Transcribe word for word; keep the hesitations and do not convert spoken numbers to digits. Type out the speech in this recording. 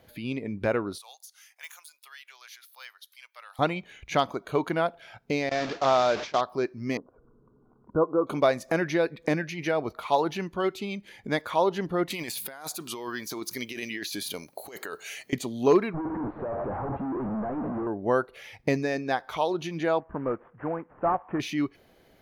caffeine and better results. And it comes in three delicious flavors: peanut butter honey, chocolate coconut, and uh, chocolate mint. Built Go combines energy, energy gel with collagen protein, and that collagen protein is fast absorbing, so it's going to get into your system quicker. It's loaded with stuff to help you ignite your work, and then that collagen gel promotes joint, soft tissue,